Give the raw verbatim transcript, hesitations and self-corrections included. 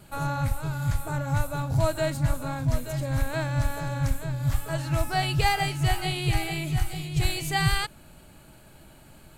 مرحبا خودش نفهمید که از رو پیگرش زنی